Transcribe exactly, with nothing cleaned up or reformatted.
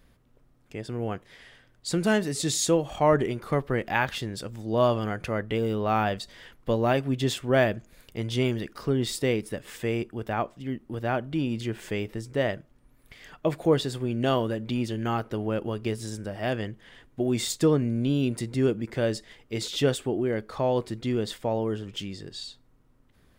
Okay, that's number one. Sometimes it's just so hard to incorporate actions of love in our, to our daily lives. But like we just read in James, it clearly states that faith without your, without deeds, your faith is dead. Of course, as we know, that deeds are not the what, what gets us into heaven, but we still need to do it because it's just what we are called to do as followers of Jesus.